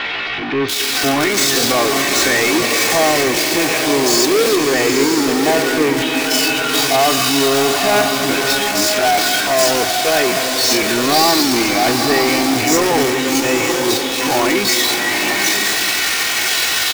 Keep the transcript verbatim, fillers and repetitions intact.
this point about faith, Paul is simply reiterating the message of the Old Testament. In fact, Paul cites Deuteronomy, Isaiah, and Joel to make this point.